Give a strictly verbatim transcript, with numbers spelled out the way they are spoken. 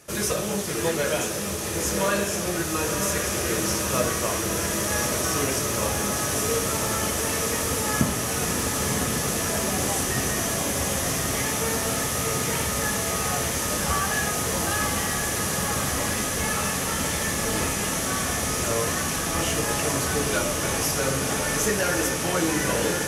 Just like one to the long way around. It's minus one hundred ninety-six degrees per the car. Seriously car. So I'm not sure what the drum's called out, but it's, um, it's in there and it's boiling cold.